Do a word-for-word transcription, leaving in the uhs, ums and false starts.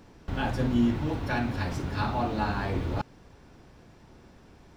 อาจจะมีพวกการขายสินค้าออนไลน์หรือว่า